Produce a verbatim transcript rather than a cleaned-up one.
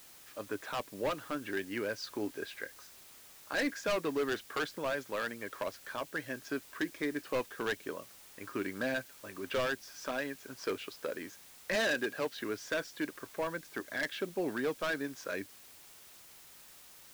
of the top one hundred U S school districts. iExcel delivers personalized learning across a comprehensive pre-K to twelve curriculum, including math, language arts, science, and social studies, and it helps you assess student performance through actionable real-time insights